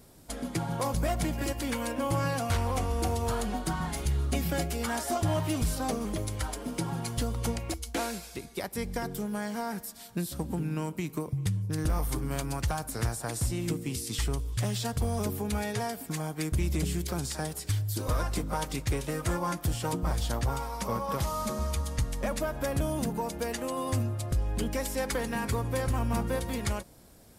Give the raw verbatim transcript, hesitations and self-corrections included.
Oh baby, baby, I know I own. If I can, I some of you so. Choco, they get it cut to my heart. And so come no bigo. Love with me more that as I see you busy show. A chapeau for my life, my baby they shoot on sight. To all the party, get everyone to shop at shower. Ewa pelu, go pelu. In case you pena go pay mama baby not.